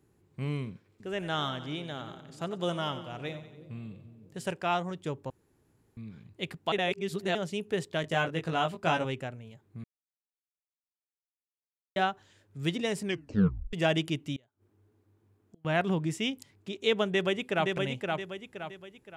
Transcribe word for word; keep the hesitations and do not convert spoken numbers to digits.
ਕਹਿੰਦੇ ਨਾ ਜੀ ਨਾ, ਸਾਨੂੰ ਬਦਨਾਮ ਕਰ ਰਹੇ ਹੋ। ਤੇ ਸਰਕਾਰ ਹੁਣ ਚੁੱਪ। ਇੱਕ ਅਸੀਂ ਭ੍ਰਿਸ਼ਟਾਚਾਰ ਦੇ ਖਿਲਾਫ ਕਾਰਵਾਈ ਕਰਨੀ ਆ। ਵਿਜੀਲੈਂਸ ਨੇ ਜਾਰੀ ਕੀਤੀ ਆ, ਵਾਇਰਲ ਹੋ ਗਈ ਸੀ ਕਿ ਇਹ ਬੰਦੇ ਬਾਈ ਜੀ ਕਰਾਪਟ ਨੇ।